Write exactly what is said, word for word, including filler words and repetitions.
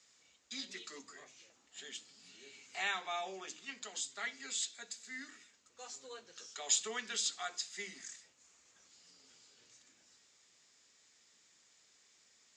Eten koken, juist. En waar hol is niet kastanjes uit vuur? Kastoenders. Kastoenders uit vuur.